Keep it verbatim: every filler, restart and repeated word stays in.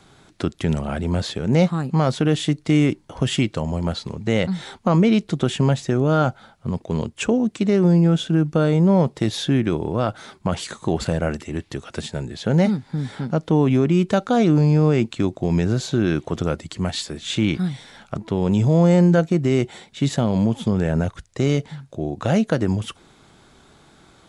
っていうのがありますよね、はい、まあそれは知ってほしいと思いますので、うんまあ、メリットとしましてはあのこの長期で運用する場合の手数料はまあ低く抑えられているっていう形なんですよね、うんうんうん、あとより高い運用益をこう目指すことができましたし、はい、あと日本円だけで資産を持つのではなくてこう外貨で持つ